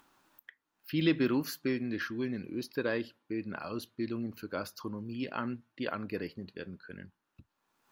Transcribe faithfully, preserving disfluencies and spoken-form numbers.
Viele berufsbildende Schulen in Österreich bieten Ausbildungen für Gastronomie an, die angerechnet werden können.